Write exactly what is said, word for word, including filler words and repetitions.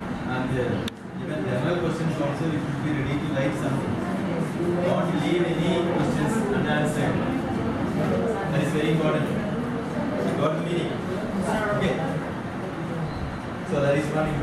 And uh, even the general questions also you should be ready to write something. Don't leave any questions unanswered. That is very important. Got the meaning? Okay. So that is one.